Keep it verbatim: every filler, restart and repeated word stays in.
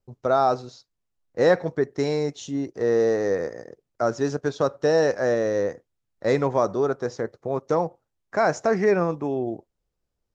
com prazos, é competente, é, às vezes a pessoa até é, é inovadora até certo ponto. Então, cara, você está gerando